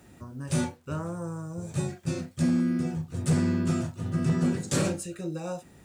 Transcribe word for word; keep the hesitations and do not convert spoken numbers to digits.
It's gonna take a laugh.